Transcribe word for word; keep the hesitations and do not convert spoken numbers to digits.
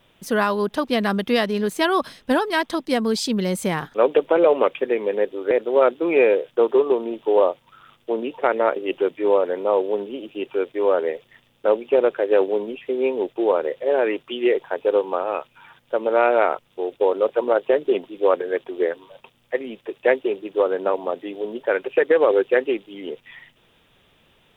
ဆိုတာကိုထုတ်ပြန်တာမတွေ့ရသေးလို့ဆရာတို့ဘယ်တော့မှထုတ်ပြန်မှုရှိမလဲဆရာနောက်တစ်ပတ်လောက်မှဖြစ်နေမယ်နဲ့တူတယ်သူကသူ့ရဲ့ဒေါက်တာလူမီကိုကဝန်ကြီးဌာနအရေးအတွက်ပြောရတယ်နောက်ဝန်ကြီးအရေးအတွက်ပြောရတယ်နောက်ပြီးကြတော့ခါကျဝန်ကြီးစင်းရင်းကိုပို့ရတယ်အဲ့ဒါတွေပြီးတဲ့အခါကျတော့မှသမ္မတကဟိုပေါ်တော့သမ္မတကျန်းကျင်ပြီးသွားတယ်နဲ့တူတယ်အဲ့ဒီကျန်းကျင်ပြီးသွားတဲ့နောက်မှာဒီဝန်ကြီးဌာနတစ်ဆက်တည်းပါပဲကျန်းကျင်ပြီး